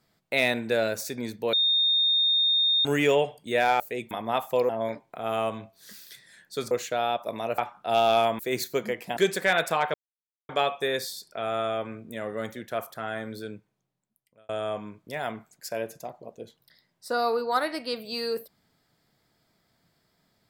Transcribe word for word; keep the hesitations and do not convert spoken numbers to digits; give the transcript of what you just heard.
and uh, Sydney's boy. Real, yeah, fake. I'm not photo. Um, so it's Photoshop. I'm not a um, Facebook account. Good to kind of talk about this. Um, you know, we're going through tough times, and um, yeah, I'm excited to talk about this. So we wanted to give you